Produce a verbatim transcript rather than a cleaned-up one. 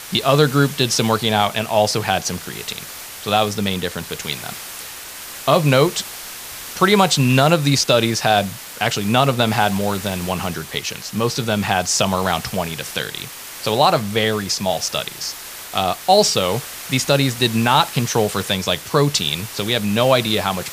The other group did some working out and also had some creatine. So that was the main difference between them. Of note, pretty much none of these studies had, actually none of them had more than one hundred patients. Most of them had somewhere around twenty to thirty. So a lot of very small studies. Uh, also, these studies did not control for things like protein, so we have no idea how much